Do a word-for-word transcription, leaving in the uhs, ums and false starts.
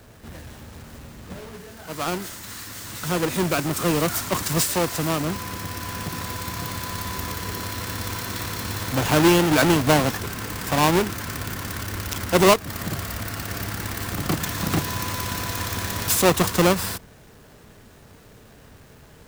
طبعا هذا الحين بعد ما تغيرت اختفى الصوت تماما. حاليا العميل ضاغط فرامل، اضغط الصوت اختلف.